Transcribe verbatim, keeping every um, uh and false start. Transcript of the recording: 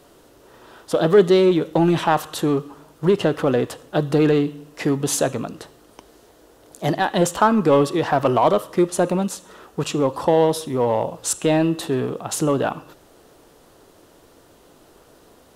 So every day, you only have to recalculate a daily cube segment. And as time goes, you have a lot of cube segments, which will cause your scan to uh, slow down.